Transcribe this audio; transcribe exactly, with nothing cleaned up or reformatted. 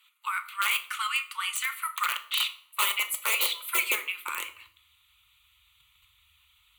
or a bright, glowy blazer for brunch. Find inspiration for your new vibe.